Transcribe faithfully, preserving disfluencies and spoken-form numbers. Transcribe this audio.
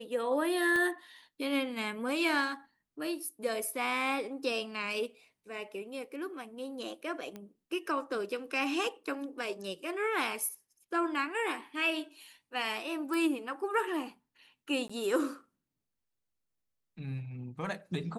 dối á, cho nên là mới ờ, mới rời xa anh chàng này. Và kiểu như cái lúc mà nghe nhạc các bạn, cái câu từ trong ca hát trong bài nhạc á nó rất là sâu lắng, rất là hay, và em vê thì nó cũng rất là kỳ diệu. Ừm, với lại đến